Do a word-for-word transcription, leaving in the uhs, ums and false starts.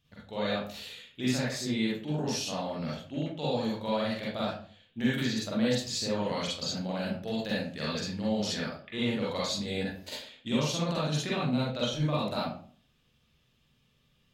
Ja lisäksi Turussa on Tuto, joka on ehkäpä nykyisistä mestiseuroista semmoinen potentiaalisin nousija ehdokas, niin jos sanotaan, että jos tilanne näyttäisi hyvältä